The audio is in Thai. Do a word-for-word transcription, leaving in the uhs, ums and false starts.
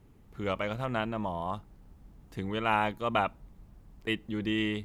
เผื่อไปก็เท่านั้นนะหมอถึงเวลาก็แบบติดอยู่ดี